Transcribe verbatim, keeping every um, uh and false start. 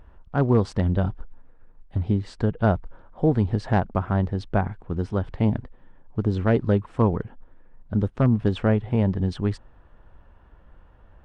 I will stand up." And he stood up, holding his hat behind his back with his left hand, with his right leg forward, and the thumb of his right hand in his waist.